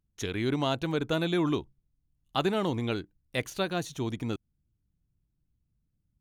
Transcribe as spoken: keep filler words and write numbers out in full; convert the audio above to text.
ചെറിയൊരു മാറ്റം വരുത്താനല്ലേ ഉള്ളൂ, അതിനാണോ നിങ്ങൾ എക്സ്ട്രാ കാശ് ചോദിക്കുന്നത്?